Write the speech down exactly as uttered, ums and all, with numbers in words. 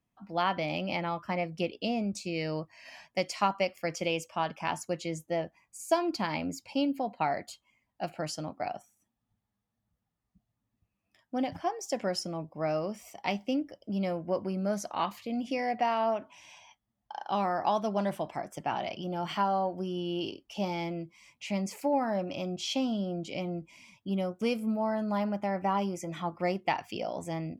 blabbing and I'll kind of get into the topic for today's podcast, which is the sometimes painful part of personal growth. When it comes to personal growth, I think, you know, what we most often hear about are all the wonderful parts about it, you know, how we can transform and change and, you know, live more in line with our values and how great that feels. And